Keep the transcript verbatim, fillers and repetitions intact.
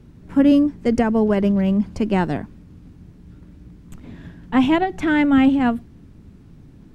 putting the double wedding ring together. Ahead of time I have